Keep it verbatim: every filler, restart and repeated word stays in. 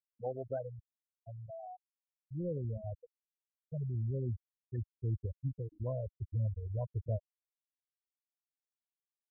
mobile betting, and uh, really, uh, it's going to be really big state that people love to gamble, love to bet.